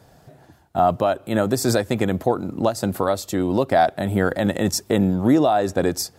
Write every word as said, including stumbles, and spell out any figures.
Uh, but, you know, this is, I think, an important lesson for us to look at and hear, and it's and realize that it's